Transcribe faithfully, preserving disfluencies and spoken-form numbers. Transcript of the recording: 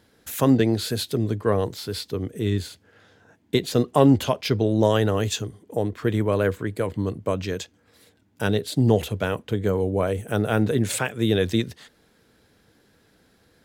funding system, the grant system, is it's an untouchable line item on pretty well every government budget, and it's not about to go away. And and in fact, the, you know the